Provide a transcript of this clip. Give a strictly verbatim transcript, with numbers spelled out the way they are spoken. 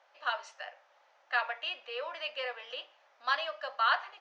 భావిస్తారు. కాబట్టి దేవుడి దగ్గర వెళ్ళి మన యొక్క బాధని